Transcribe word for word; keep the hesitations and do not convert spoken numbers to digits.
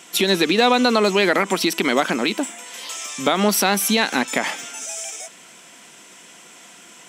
Acciones de vida, banda, no las voy a agarrar por si es que me bajan ahorita. Vamos hacia acá.